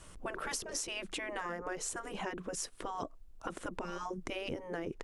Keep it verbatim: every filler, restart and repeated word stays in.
When Christmas Eve drew nigh, my silly head was full of the ball day and night.